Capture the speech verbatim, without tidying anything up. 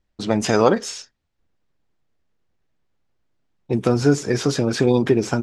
los vencedores. Entonces, eso se me hace bien interesante.